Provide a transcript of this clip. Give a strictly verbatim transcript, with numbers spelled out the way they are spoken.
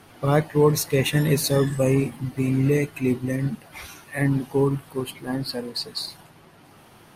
Park Road station is served by Beenleigh, Cleveland and Gold Coast line services.